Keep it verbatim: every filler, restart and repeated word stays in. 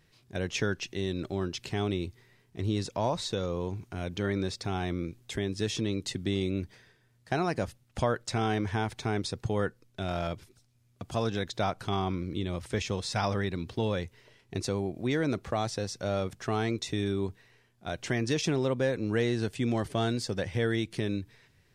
at a church in Orange County. And he is also, uh, during this time, transitioning to being kind of like a part-time, half-time support uh, apologetics dot com, you know, official salaried employee. And so we are in the process of trying to uh, transition a little bit and raise a few more funds so that Harry can